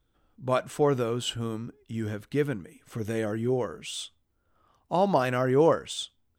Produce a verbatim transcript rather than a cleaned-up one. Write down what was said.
but for those whom you have given me, for they are yours. All mine are yours,